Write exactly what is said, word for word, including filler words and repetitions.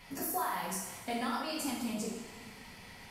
the flags and not be attempting to